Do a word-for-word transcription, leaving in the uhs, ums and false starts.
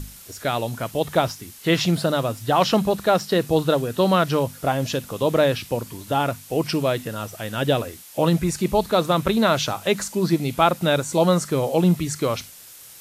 es ká lomka podcasty. Teším sa na vás v ďalšom podcaste, pozdravuje Tomáčo, prajem všetko dobré, športu zdar, počúvajte nás aj naďalej. Olympijský podcast vám prináša exkluzívny partner Slovenského olympijského športu